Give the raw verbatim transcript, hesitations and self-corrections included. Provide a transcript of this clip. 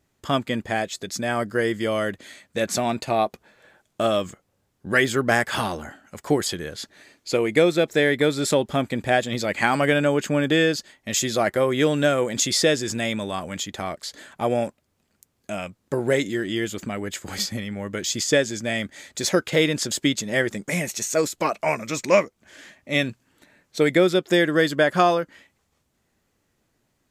pumpkin patch that's now a graveyard that's on top of Razorback Holler. Of course it is. So he goes up there, he goes to this old pumpkin patch, and he's like, how am I going to know which one it is? And she's like, oh, you'll know. And she says his name a lot when she talks. I won't uh, berate your ears with my witch voice anymore, but she says his name. Just her cadence of speech and everything. Man, it's just so spot on. I just love it. And so he goes up there to Razorback Holler.